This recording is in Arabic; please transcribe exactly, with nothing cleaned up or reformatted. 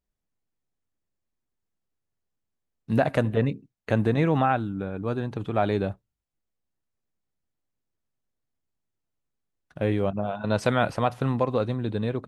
لا، كان داني كان دانيرو مع ال- الواد اللي انت بتقول عليه ده. ايوه، انا انا سامع سمعت فيلم برضه قديم لدانيرو،